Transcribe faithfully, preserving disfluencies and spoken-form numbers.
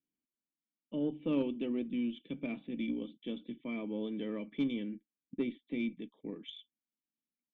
Although the reduced capacity was justifiable in their opinion, they stayed the course.